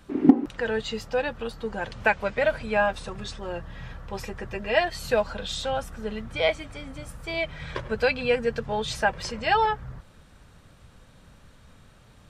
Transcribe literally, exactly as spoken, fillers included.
Короче, история просто угар. Так, во-первых, я все вышла после КТГ, все хорошо, сказали десять из десяти. В итоге я где-то полчаса посидела.